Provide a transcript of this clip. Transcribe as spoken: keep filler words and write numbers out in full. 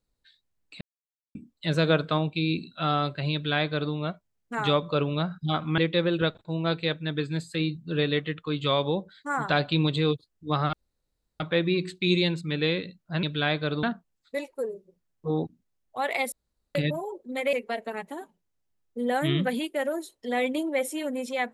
ऐसा करता हूँ कि अ, कहीं अप्लाई कर दूंगा, हाँ जॉब करूंगा। हाँ, मैं रिलेटेबल रखूंगा कि अपने बिजनेस से ही रिलेटेड कोई जॉब हो, हाँ ताकि मुझे उस वहाँ पे भी एक्सपीरियंस मिले, है ना, अप्लाई कर दूंगा। बिल्कुल। तो और ऐसे खैर। देखो, मैंने एक बार कहा था, लर्न हम्म। वही करो, लर्निंग वैसी होनी चाहिए